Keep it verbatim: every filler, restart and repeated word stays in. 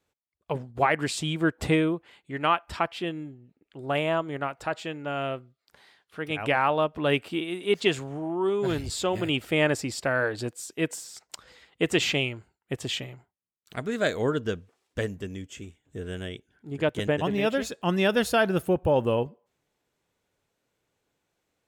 a wide receiver too. You're not touching Lamb. You're not touching uh, friggin' Gallup. Gallup. Like it, it just ruins so yeah. many fantasy stars. It's it's it's a shame. It's a shame. I believe I ordered the Ben DiNucci the other night. You got the Ben on the other on the other side of the football though.